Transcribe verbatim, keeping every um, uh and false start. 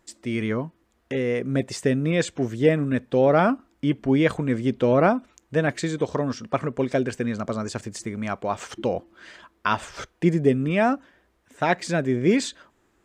στήριο ε, με τις ταινίες που βγαίνουν τώρα ή που έχουν βγει τώρα, δεν αξίζει το χρόνο σου. Υπάρχουν πολύ καλύτερες ταινίες να πας να δεις αυτή τη στιγμή από αυτό. Αυτή την ταινία θα άξιζε να τη δεις